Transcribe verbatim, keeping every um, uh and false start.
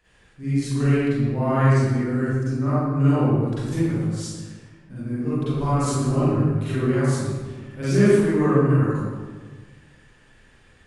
These great and wise of the earth did not know what to think of us, and they looked upon us with wonder and curiosity, as if we were a miracle.